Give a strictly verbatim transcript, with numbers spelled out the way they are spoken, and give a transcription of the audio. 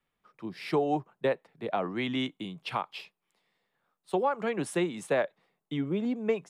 to show that they are really in charge. So what I'm trying to say is that it really makes